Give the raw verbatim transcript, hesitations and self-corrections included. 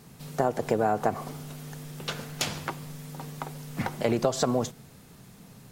tältä keväältä. Eli tuossa muist